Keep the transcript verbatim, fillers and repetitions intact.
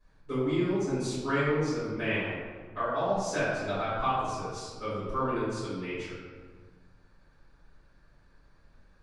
The wheels and springs of man are all set to the hypothesis of the permanence of nature.